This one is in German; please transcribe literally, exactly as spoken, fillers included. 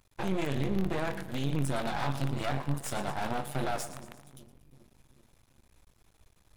Wladimir Lindenberg wegen seiner ärmlichen Herkunft seine Heimat verlassen.